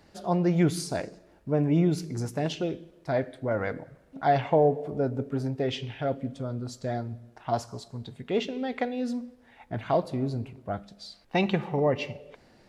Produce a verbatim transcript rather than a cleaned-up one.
On the use side, when we use existentially typed variable. I hope that the presentation helped you to understand Haskell's quantification mechanism and how to use it in practice. Thank you for watching.